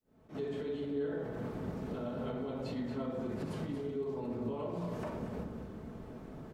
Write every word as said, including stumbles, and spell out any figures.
Get ready here. Uh, I want you to have the three needles on the bottom.